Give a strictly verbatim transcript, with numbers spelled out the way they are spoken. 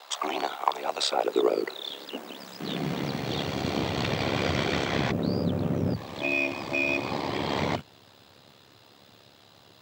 It's greener on the other side of the road.